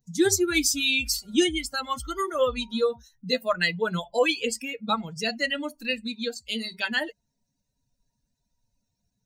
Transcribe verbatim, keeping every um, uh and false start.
Yo soy Basics y hoy estamos con un nuevo vídeo de Fortnite. Bueno, hoy es que, vamos, ya tenemos tres vídeos en el canal.